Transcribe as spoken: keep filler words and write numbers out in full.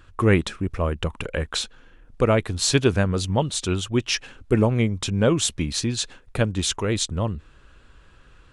"Great," replied Doctor X, "but I consider them as monsters which, belonging to no species, can disgrace none."